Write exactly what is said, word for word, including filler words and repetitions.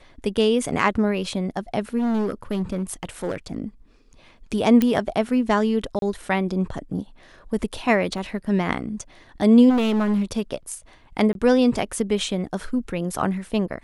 the gaze and admiration of every new acquaintance at Fullerton, the envy of every valued old friend in Putney, with a carriage at her command, a new name on her tickets, and a brilliant exhibition of hoop rings on her finger.